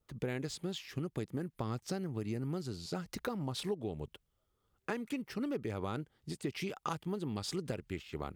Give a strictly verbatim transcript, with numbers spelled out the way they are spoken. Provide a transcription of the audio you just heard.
تہٕ برانڈس منٛز چھنہٕ پٔتمین پانژن ؤرین منٛز زانٛہہ تہ کانٛہہ مسلہٕ گوٚومت۔ امہ کنۍ چھنہٕ مےٚ بیہوان ز ژےٚ چھُے اتھ منٛز مسلہٕ درپیش یوان۔